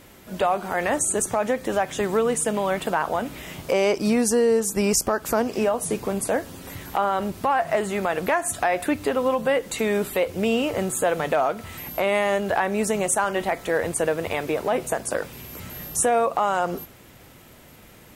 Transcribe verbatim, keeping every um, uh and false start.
Dog harness. This project is actually really similar to that one. It uses the SparkFun E L sequencer, um, but as you might have guessed, I tweaked it a little bit to fit me instead of my dog, and I'm using a sound detector instead of an ambient light sensor. So um,